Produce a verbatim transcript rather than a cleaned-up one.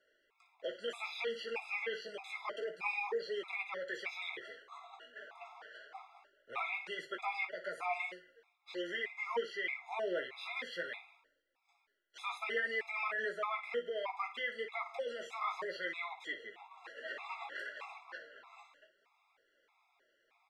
Одна человеческому оружию тысячелетия. Науки испытания показали, что ведущие голые женщины в состоянии реализовать любого противника полностью разрушив его психику.